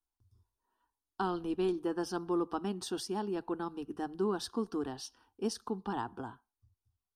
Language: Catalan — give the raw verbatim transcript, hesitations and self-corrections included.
El nivell de desenvolupament social i econòmic d'ambdues cultures és comparable.